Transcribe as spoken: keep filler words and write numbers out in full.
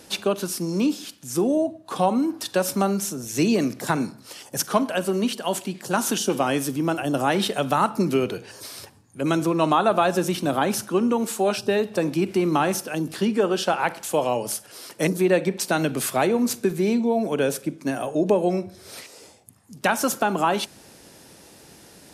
Gottes nicht so kommt, dass man es sehen kann. Es kommt also nicht auf die klassische Weise, wie man ein Reich erwarten würde. Wenn man so normalerweise sich eine Reichsgründung vorstellt, dann geht dem meist ein kriegerischer Akt voraus. Entweder gibt es da eine Befreiungsbewegung oder es gibt eine Eroberung. Das ist beim Reich